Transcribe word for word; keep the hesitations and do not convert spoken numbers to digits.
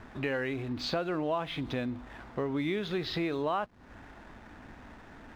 dairy in southern Washington, where we usually see a lot